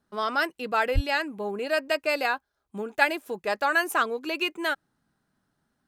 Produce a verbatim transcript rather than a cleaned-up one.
हवामान इबाडिल्ल्यान भोंवडी रद्द केल्या म्हूण तांणी फुक्या तोंडान सांगूंक लेगीत ना.